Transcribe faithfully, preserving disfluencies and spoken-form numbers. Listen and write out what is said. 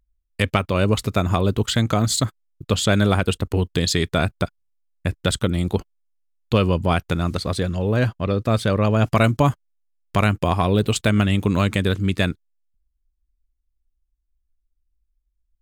epätoivosta tämän hallituksen kanssa. Tuossa ennen lähetystä puhuttiin siitä, että, että pitäisikö niin kuin toivoa vaan, että ne antaisi asian olla ja odotetaan seuraavaa ja parempaa, parempaa hallitusta. En mä niin kuin oikein tiedä, että miten